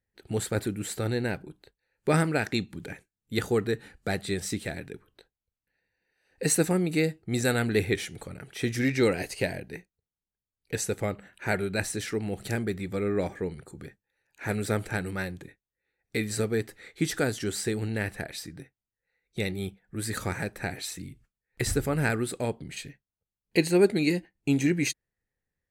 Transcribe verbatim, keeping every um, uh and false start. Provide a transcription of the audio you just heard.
مثبت و دوستانه نبود. با هم رقیب بودن. یه خورده بدجنسی کرده بود. استفان میگه میزنم لهش میکنم. چه جوری جرأت کرده؟ استفان هر دو دستش رو محکم به دیوار راهرو میکوبه. هنوزم تنومنده. الیزابت هیچگاه از جثه اون نترسیده. یعنی روزی خواهد ترسید. استفان هر روز آب میشه. الیزابت میگه اینجوری بیشتر